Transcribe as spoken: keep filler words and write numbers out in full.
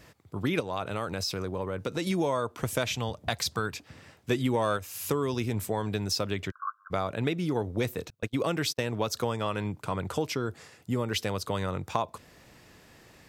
read a lot and aren't necessarily well-read, but that you are professional, expert, that you are thoroughly informed in the subject you're talking about, and maybe you're with it. Like you understand what's going on in common culture, you understand what's going on in pop.